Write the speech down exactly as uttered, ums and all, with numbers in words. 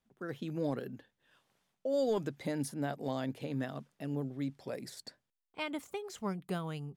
where he wanted, all of the pins in that line came out and were replaced. And if things weren't going